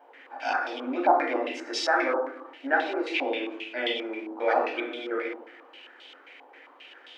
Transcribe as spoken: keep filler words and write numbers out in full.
Uh, and you wake up again, it's December, nothing has changed, and you go out and eat your